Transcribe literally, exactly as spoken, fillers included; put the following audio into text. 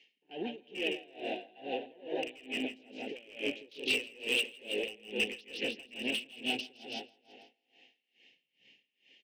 Avui aquí a la